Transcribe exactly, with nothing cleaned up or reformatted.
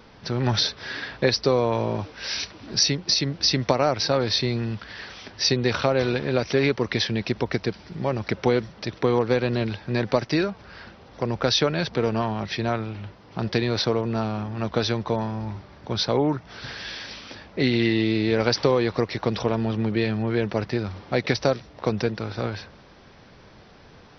Tuvimos esto sin, sin, sin parar, ¿sabes? Sin, sin dejar el, el Atlético, porque es un equipo que te, bueno, que puede, te puede volver en el, en el partido con ocasiones, pero no, al final han tenido solo una, una ocasión con, con Saúl. Y el resto yo creo que controlamos muy bien, muy bien el partido. Hay que estar contentos, ¿sabes?